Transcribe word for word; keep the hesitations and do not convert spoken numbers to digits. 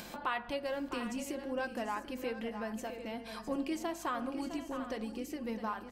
पाठ्यक्रम तेजी से पूरा करा के फेवरेट बन सकते हैं, उनके साथ सहानुभूतिपूर्ण तरीके से व्यवहार